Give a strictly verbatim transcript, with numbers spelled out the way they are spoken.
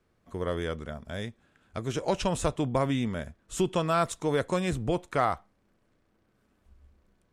ako vraví Adrian, hej. Akože o čom sa tu bavíme? Sú to náckovia, koniec bodka.